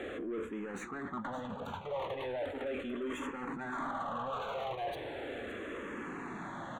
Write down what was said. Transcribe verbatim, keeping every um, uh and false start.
with the uh, scraper blade to kill any of that flaky loose stuff there.